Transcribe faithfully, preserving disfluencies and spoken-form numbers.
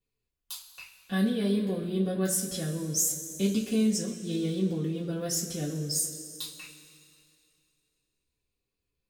Ani yayimba oluyimba lwa City Rose? Eddie Kenzo ye yayimba oluyimba lwa City Rose.